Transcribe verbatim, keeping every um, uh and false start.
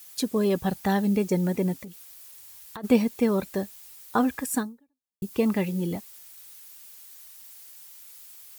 മരിച്ചുപോയ ഭർത്താവിൻ്റെ ജന്മദിനത്തിൽ അദ്ദേഹത്തെ ഓർത്ത് അവൾക്ക് സങ്കടം സഹിക്കാൻ കഴിഞ്ഞില്ല.